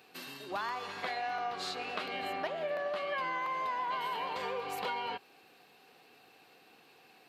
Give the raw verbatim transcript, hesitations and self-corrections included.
White girl, she's made of